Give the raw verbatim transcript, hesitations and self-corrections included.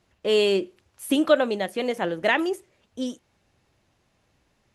eh, cinco nominaciones a los Grammys y